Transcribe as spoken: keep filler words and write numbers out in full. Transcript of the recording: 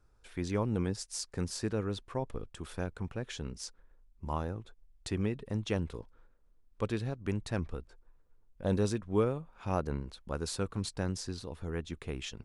physiognomists consider as proper to fair complexions, mild, timid, and gentle, but it had been tempered, and as it were hardened by the circumstances of her education.